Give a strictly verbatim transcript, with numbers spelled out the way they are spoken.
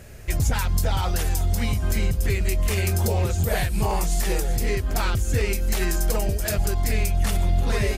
Top dollar, we deep in the game, call us rap monsters, hip hop saviors. Don't ever think you can play.